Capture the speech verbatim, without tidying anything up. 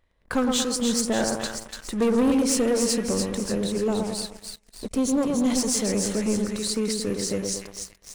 Consciousness that, to be really serviceable to those he loves, it is not necessary for him to cease to exist,